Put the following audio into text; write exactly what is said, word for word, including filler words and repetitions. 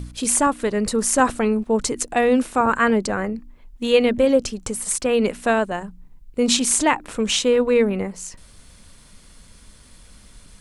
She suffered until suffering brought its own fire anodyne, the inability to sustain it further. Then she slept from sheer weariness.